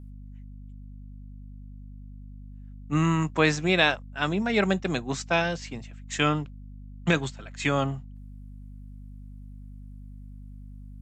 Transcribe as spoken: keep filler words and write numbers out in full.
Mm, pues mira, a mí mayormente me gusta ciencia ficción, me gusta la acción,